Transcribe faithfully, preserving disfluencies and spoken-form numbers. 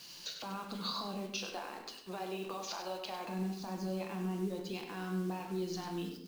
فقر خارج شده‌اند، ولی با فدا کردن فضای عملیاتی امن بر روی زمین